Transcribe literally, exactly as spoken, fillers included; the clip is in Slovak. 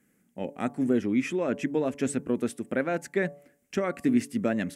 O akú väžu išlo a či bola v čase protestu v prevádzke, čo aktivisti Baňam